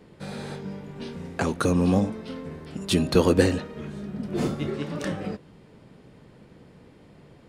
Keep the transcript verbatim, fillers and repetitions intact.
À aucun moment, tu ne te rebelles.